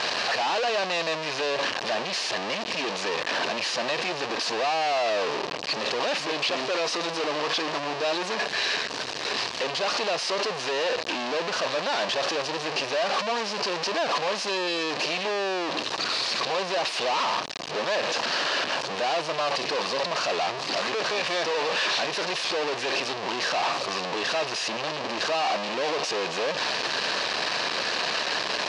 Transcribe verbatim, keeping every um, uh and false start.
הקהל היה נהנה מזה, ואני שנאתי את זה. אני שנאתי את זה בצורה מטורפת. והמשכת לעשות את זה למרות שהיית מודע לזה? המשכתי לעשות את זה לא בכוונה, המשכתי לעשות את זה כי זה היה כמו איזה, אתה יודע, כמו איזה, כאילו, כמו איזה הפרעה, באמת. ואז אמרתי, טוב, זאת מחלה, אני צריך לפתור, אני צריך לפתור את זה כי זאת בריחה. זאת בריחה, זה סימון בריחה, אני לא רוצה את זה.